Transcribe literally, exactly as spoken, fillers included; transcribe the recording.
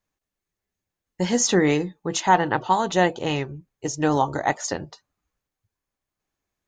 The history, which had an apologetic aim, is no longer extant.